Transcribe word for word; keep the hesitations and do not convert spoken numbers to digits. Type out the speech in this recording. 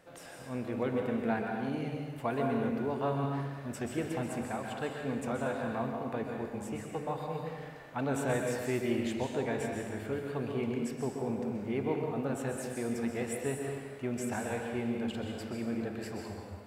Und wir wollen mit dem Plan E, vor allem im Naturraum, unsere vierundzwanzig Laufstrecken und zahlreiche Mountainbike-Routen sichtbar machen. Einerseits für die sportbegeisterte Bevölkerung hier in Innsbruck und Umgebung, andererseits für unsere Gäste, die uns zahlreich hier in der Stadt Innsbruck immer wieder besuchen.